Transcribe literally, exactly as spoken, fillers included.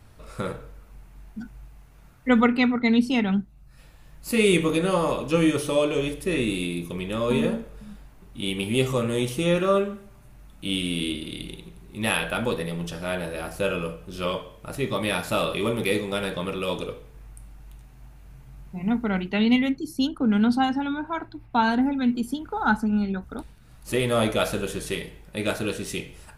¿Pero por qué? Porque no hicieron. Sí, porque no, yo vivo solo, ¿viste? Y con mi novia. Ah, Y mis viejos no hicieron. Y, y nada, tampoco tenía muchas ganas de hacerlo yo. Así que comía asado. Igual me quedé con ganas de comer locro. bueno, pero ahorita viene el veinticinco, uno no sabe si a lo mejor tus padres el veinticinco hacen el locro. Sí, no, hay que hacerlo sí, sí. Hay que hacerlo sí, sí.